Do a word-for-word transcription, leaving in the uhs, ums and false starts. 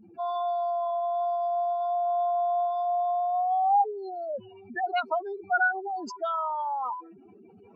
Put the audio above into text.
de Rafa Mir para Huesca.